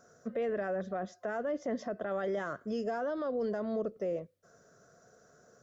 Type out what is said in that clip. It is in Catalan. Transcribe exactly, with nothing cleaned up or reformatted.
Pedra desbastada i sense treballar, lligada amb abundant morter.